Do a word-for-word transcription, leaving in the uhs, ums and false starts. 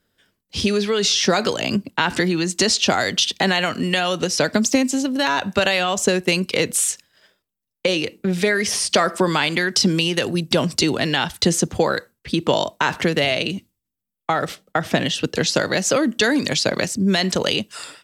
he was really struggling after he was discharged. And I don't know the circumstances of that, but I also think it's a very stark reminder to me that we don't do enough to support people after they are are finished with their service or during their service mentally.